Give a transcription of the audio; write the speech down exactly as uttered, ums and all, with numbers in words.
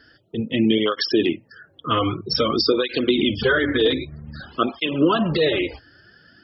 in, in New York City. Um, so, so they can be very big. Um, in one day,